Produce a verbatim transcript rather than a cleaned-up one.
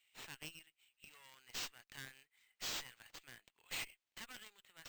فقیر یا نسبتاً ثروتمند باشه. طبقه متوسط